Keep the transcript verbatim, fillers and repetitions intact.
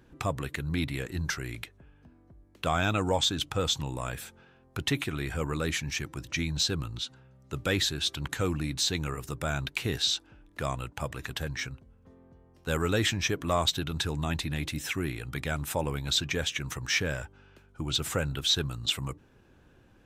public and media intrigue. Diana Ross's personal life, particularly her relationship with Gene Simmons, the bassist and co-lead singer of the band Kiss, garnered public attention. Their relationship lasted until nineteen eighty-three and began following a suggestion from Cher, who was a friend of Simmons from a